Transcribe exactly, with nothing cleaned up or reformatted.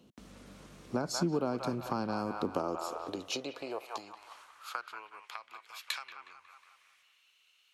Let's see what I can find out about the G D P of the Federal Republic of Cameroon.